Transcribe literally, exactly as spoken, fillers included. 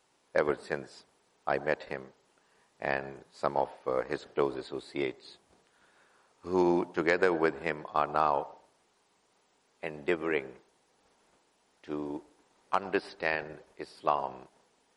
ever since I met him and some of uh, his close associates, who together with him are now endeavoring to understand Islam